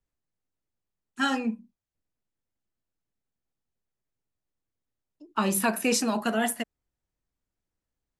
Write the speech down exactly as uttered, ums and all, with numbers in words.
Ha, ay Succession'ı o kadar sev.